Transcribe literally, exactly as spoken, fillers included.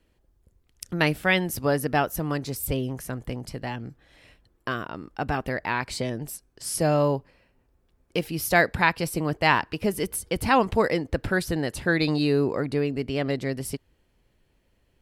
my friend's was about someone just saying something to them um, about their actions. So if you start practicing with that, because it's it's how important the person that's hurting you or doing the damage or the